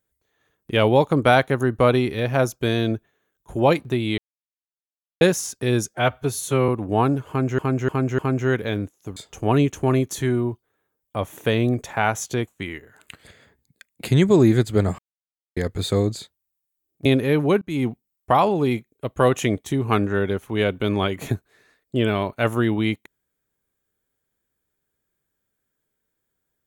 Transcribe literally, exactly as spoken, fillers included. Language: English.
Yeah, welcome back, everybody. It has been quite the year. This is episode one hundred, one hundred, one hundred, one hundred and twenty twenty-two of Fangtastic Fear. Can you believe it's been a hundred episodes? And it would be probably approaching two hundred if we had been like, you know, every week.